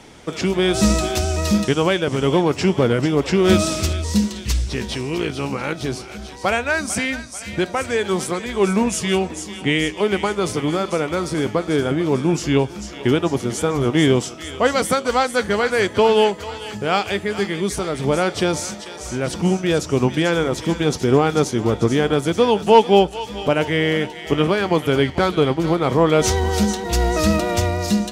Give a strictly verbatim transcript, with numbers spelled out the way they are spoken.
Chubes, que no baila, pero como chupa el amigo Chubes. Che, Chubes, no manches. Para Nancy, de parte de nuestro amigo Lucio, que hoy le manda a saludar para Nancy de parte del amigo Lucio, que bueno, pues están reunidos. Hoy hay bastante banda que baila de todo. ¿Ya? Hay gente que gusta las guarachas, las cumbias colombianas, las cumbias peruanas, ecuatorianas, de todo un poco, para que pues, nos vayamos deleitando en las muy buenas rolas.